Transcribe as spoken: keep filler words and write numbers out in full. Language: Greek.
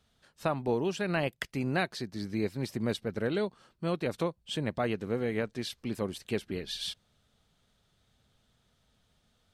θα μπορούσε να εκτινάξει τις διεθνείς τιμές πετρελαίου, με ό,τι αυτό συνεπάγεται βέβαια για τις πληθωριστικές πιέσεις.